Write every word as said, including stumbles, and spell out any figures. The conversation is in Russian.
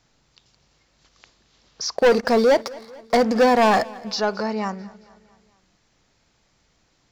сколько лет эдгара джагарян